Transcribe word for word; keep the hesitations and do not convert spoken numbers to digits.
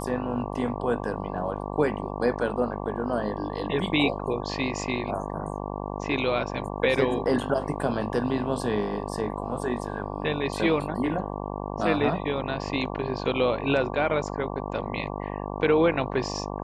en un tiempo determinado el cuello. Ve, perdón, el cuello no, el, el, el pico. pico, sí, sí, Ajá. sí lo hacen, pero... Él, él prácticamente él mismo se, se ¿cómo se dice? Se, se lesiona. Se, se lesiona, sí, pues eso lo... Las garras creo que también. Pero bueno, pues